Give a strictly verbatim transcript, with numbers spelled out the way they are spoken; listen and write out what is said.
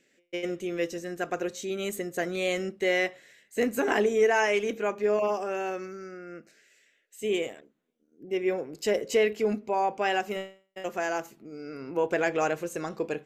venti invece senza patrocini, senza niente, senza una lira, e lì proprio ehm, sì, devi un- ce- cerchi un po', poi alla fine lo fai alla fi- mm, boh, per la gloria, forse manco per